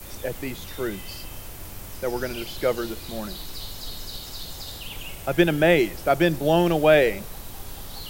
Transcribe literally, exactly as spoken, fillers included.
at these truths that we're going to discover this morning. I've been amazed. I've been blown away